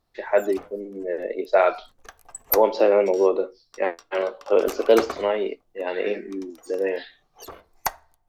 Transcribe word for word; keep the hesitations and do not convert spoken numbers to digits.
في حد يكون يساعده. هو مسهل على الموضوع ده، يعني الذكاء الاصطناعي يعني ايه من زمان